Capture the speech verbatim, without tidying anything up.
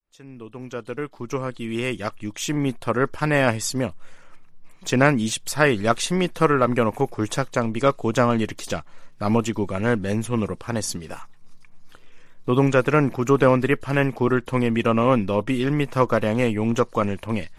다친 노동자들을 구조하기 위해 약 육십 미터를 파내야 했으며 지난 이십사일 약 십 미터를 남겨놓고 굴착 장비가 고장을 일으키자 나머지 구간을 맨손으로 파냈습니다. 노동자들은 구조대원들이 파낸 굴을 통해 밀어넣은 너비 일 미터가량의 용접관을 통해